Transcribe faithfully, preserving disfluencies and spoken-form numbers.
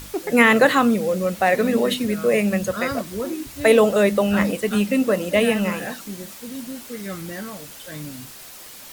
งานก็ทำอยู่วน ๆ ไป ก็ไม่รู้ว่าชีวิตตัวเองมันจะไปแบUh, บ what do you ไปลง think? เอยตรงไหน I จะดีขึ้นกว่านี้ได้ยังไงอะ? Honestly, what do you do for your mental training?